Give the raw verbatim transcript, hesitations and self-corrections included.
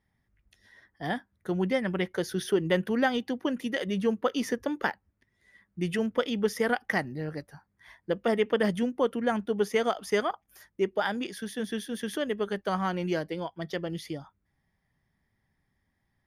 Ha? Kemudian mereka susun dan tulang itu pun tidak dijumpai setempat. Dijumpai berserakan, dia kata. Lepas mereka dah jumpa tulang tu berserak-berserak, mereka ambil susun-susun-susun, mereka kata, ha ni dia, tengok macam manusia.